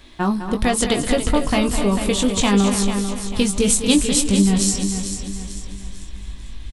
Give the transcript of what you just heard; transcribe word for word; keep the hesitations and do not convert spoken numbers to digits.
The President could proclaim through official channels his disinterestedness.